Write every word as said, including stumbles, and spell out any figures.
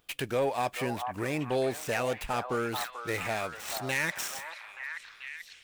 to-go options, grain bowls, salad toppers. They have snacks.